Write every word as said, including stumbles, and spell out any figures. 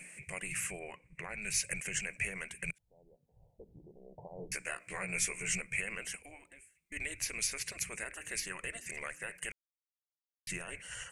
body for blindness and vision impairment in Australia. If you have any inquiries about blindness or vision impairment, or if you need some assistance with advocacy or anything like that, get